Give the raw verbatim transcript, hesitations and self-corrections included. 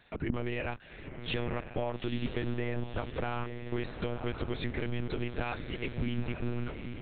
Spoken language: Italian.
la primavera c'è un rapporto di dipendenza fra questo, questo, questo incremento dei tassi e quindi un